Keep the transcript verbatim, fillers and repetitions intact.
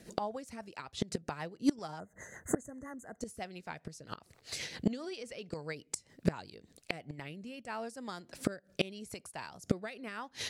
always have the option to buy what you love for sometimes up to seventy-five percent off. Nuuly is a great value at ninety-eight dollars a month for any six styles. But right now,